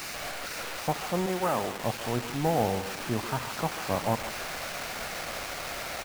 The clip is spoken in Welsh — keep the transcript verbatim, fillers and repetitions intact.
Hoffwn i weld os oes modd i'w hatgoffa o'r...